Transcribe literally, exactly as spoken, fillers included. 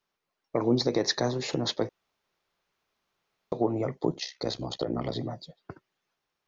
Alguns d'aquests casos són espectaculars, com el de Sagunt i el Puig que es mostren a les imatges.